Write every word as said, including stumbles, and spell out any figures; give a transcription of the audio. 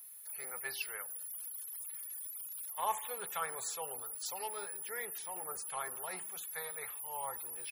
king of Israel. After the time of Solomon, Solomon, during Solomon's time, life was fairly hard in Israel.